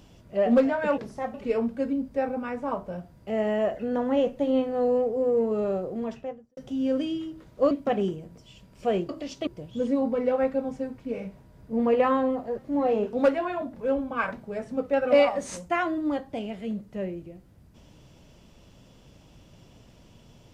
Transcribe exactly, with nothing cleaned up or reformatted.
O Malhão é o, sabe o quê? É um bocadinho de terra mais alta? Uh, não é, tem uh, uh, umas pedras aqui e ali, oito paredes, feito, outras tintas. Mas o Malhão é que eu não sei o que é. O Malhão, uh, como é? O Malhão é um, é um marco, é assim uma pedra é, alta. Está uma terra inteira.